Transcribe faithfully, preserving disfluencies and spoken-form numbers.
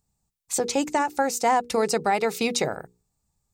So take that first step towards a brighter future.